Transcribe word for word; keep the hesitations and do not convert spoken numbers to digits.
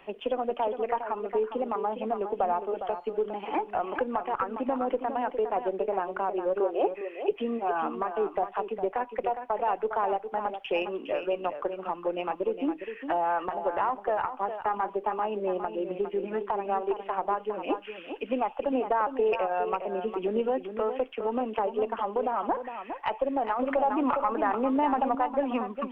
මෙච්චර හොඳ ටයිටල් එකක් හම්බ වෙයි කියලා මම එහෙම ලොකු බලාපොරොත්තුවක් තිබුණේ නැහැ. මොකද මට අන්තිම මොහොතේ තමයි අපේ පැජන්ට් එක ලංකාව ඉවරුනේ. ඉතින් මට සති දෙකකට වඩා අඩු කාලයක් මම ට්‍රේන් වෙන්න ඔක්කොම හම්බුනේ මගදී. ඉතින් මම ගොඩාක් අපහසුතා මැද තමයි මේ මගේ මිහිස් යුනිවර්ස් තරඟාවලියට සහභාගී වුණේ. ඉතින් ඇත්තටම එදා අපේ මට මිහිස් යුනිවර්ස් පර්ෆෙක්ට් වුමන් ටයිටල් එක හම්බුනාම ඇත්තටම අනවුන්ස් කරද්දී මම දන්නේ නැහැ මට මොකක්ද